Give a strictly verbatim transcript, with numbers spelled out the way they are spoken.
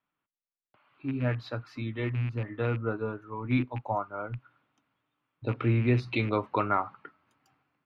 He had succeeded his elder brother Rory O'Conor, the previous King of Connacht.